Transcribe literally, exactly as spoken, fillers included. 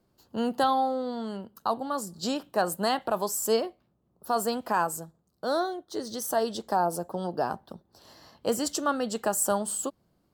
Então, algumas dicas, né, para você fazer em casa, antes de sair de casa com o gato. Existe uma medicação super